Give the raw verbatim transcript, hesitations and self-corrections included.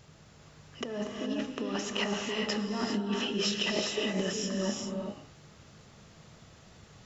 The thief was careful to not leave his tracks in the snow.